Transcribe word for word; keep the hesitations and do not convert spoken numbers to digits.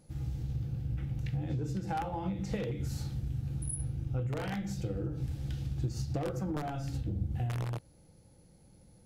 Okay, this is how long it takes a dragster to start from rest and